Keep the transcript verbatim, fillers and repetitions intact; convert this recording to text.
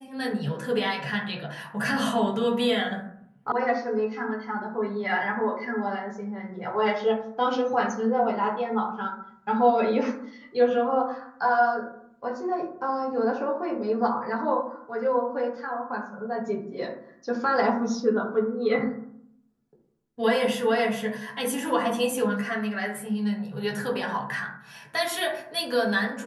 听了你，我特别爱看这个，我看了好多遍。我也是没看过《太阳的后裔》，然后我看过《来自星星的你》，我也是当时缓存在我家电脑上，然后有有时候呃，我记得呃有的时候会没网，然后我就会看我缓存的几集，就翻来覆去的不腻。我也是，我也是。哎，其实我还挺喜欢看那个《来自星星的你》，我觉得特别好看。但是那个男主